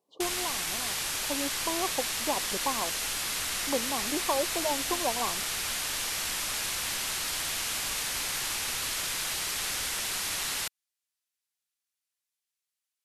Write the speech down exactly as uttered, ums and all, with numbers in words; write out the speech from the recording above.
ช่วงหลังอะคาแรกเตอร์เขาดร็อปหรือเปล่าเหมือนหนังที่เขาแสดงช่วงหลังๆ